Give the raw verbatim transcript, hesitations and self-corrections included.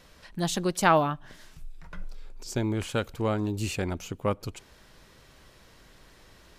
naszego ciała. Ty zajmujesz się aktualnie dzisiaj na przykład, to